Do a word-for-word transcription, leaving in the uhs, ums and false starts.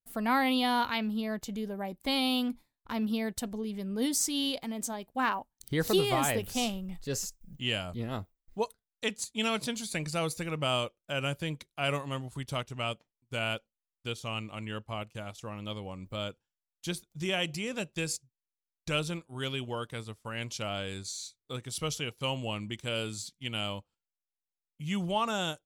for Narnia. I'm here to do the right thing. I'm here to believe in Lucy. And it's like, wow, here for he the vibes. Is the king. Just, yeah. Yeah. Well, it's, you know, it's interesting because I was thinking about, and I think, I don't remember if we talked about that, this on, on your podcast or on another one, but just the idea that this doesn't really work as a franchise, like especially a film one, because, you know, you want to,